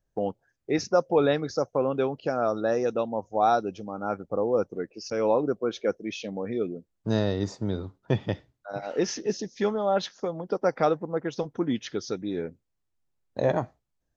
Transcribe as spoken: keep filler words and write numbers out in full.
Ponto. Esse da polêmica que você tá falando é um que a Leia dá uma voada de uma nave para outra, que saiu logo depois que a atriz tinha morrido? É, esse mesmo. Ah, esse, esse filme eu acho que foi muito atacado por uma questão política, sabia? É.